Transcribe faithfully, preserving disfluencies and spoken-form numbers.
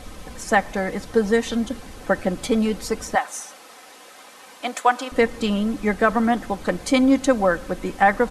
sector is positioned for continued success. In twenty fifteen, your government will continue to work with the agriculture